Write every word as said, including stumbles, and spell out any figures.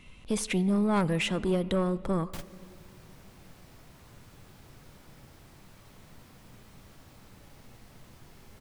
History no longer shall be a dull book.